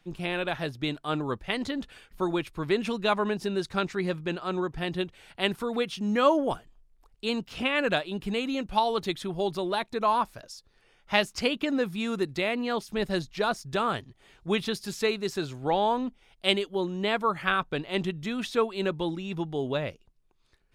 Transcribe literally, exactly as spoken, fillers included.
in Canada has been unrepentant, for which provincial governments in this country have been unrepentant, and for which no one in Canada, in Canadian politics who holds elected office, has taken the view that Danielle Smith has just done, which is to say this is wrong and it will never happen, and to do so in a believable way.